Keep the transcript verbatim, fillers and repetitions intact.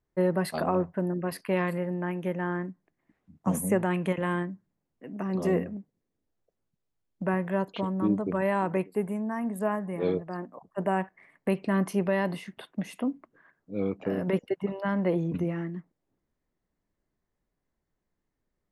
Ee, başka Aynen. Avrupa'nın başka yerlerinden gelen, Hı hı. Asya'dan gelen. Bence Aynen. Belgrad bu Çok anlamda büyük. bayağı beklediğimden güzeldi yani. Evet. Ben o kadar beklentiyi bayağı düşük tutmuştum. Evet, Ee, evet. Beklediğimden de iyiydi yani.